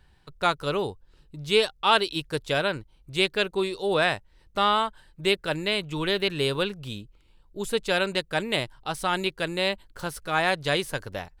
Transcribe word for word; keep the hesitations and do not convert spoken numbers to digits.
पक्का करो जे हर इक चरण, जेकर कोई होऐ, तां दे कन्नै जुड़े दे लेबल गी उस चरण दे कन्नै असानी कन्नै खसकाया जाई सकदा ऐ।